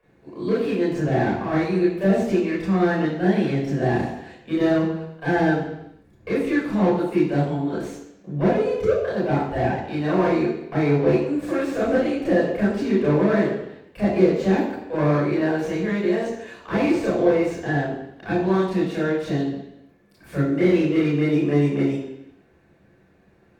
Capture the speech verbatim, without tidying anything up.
looking into that? Are you investing your time and money into that? You know, um, if you're called to feed the homeless, what are you doing about that? You know, are you are you waiting for somebody to come to your door and cut you a check, or you know, say here it is? I used to always. Um, I belonged to a church, and for many, many, many, many, many